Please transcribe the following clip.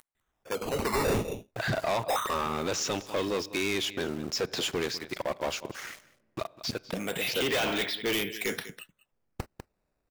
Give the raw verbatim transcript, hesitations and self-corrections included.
اه لسه مخلص جيش من ست شهور يا سيدي او اربع شهور. لا ست. لما تحكي لي عن الاكسبيرينس كده.